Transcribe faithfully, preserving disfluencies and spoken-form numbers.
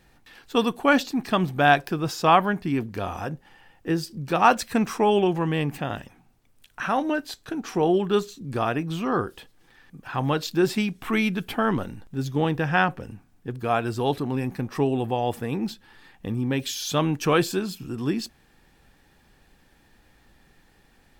So the question comes back to the sovereignty of God. Is God's control over mankind? How much control does God exert? How much does he predetermine is going to happen? If God is ultimately in control of all things, and he makes some choices, at least,